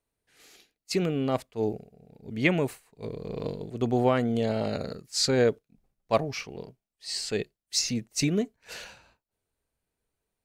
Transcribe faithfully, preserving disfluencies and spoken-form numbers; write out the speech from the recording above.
Ціни на нафту, об'єми видобування, це порушило всі, всі ціни.